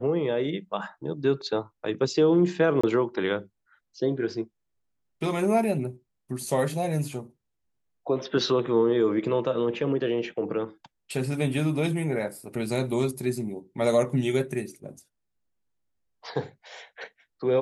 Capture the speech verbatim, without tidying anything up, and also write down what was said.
ruim, aí, pá, meu Deus do céu. Aí vai ser um inferno o jogo, tá ligado? Sempre assim. Pelo menos na arena, né? Por sorte na arena esse jogo. Quantas pessoas que vão ir? Eu vi que não, tá, não tinha muita gente comprando. Tinha sido vendido dois mil ingressos. A previsão é doze, treze mil. Mas agora comigo é treze, tá ligado? Tu é